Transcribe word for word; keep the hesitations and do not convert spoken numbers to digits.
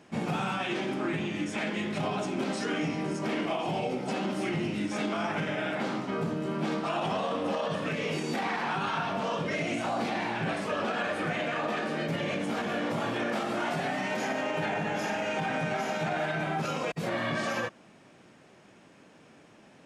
Flying breeze and get caught in the trees. Give a home to fleas in my hair. A home for fleas, yeah, a home for fleas, oh yeah. That's the words ring out when it means when they wander on my head.